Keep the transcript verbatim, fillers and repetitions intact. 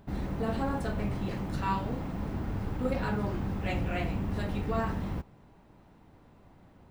แล้วถ้าเราจะไปเถียงเขาด้วยอารมณ์แรงๆเธอคิดว่า